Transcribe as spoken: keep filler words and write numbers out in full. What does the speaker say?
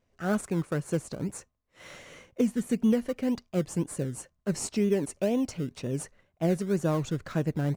asking for assistance, is the significant absences of students and teachers as a result of COVID nineteen.